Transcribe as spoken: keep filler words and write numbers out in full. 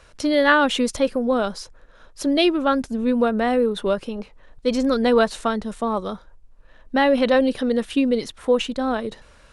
In an hour she was taken worse. Some neighbour ran to the room where Mary was working. They did not know where to find her father. Mary had only come in a few minutes before she died.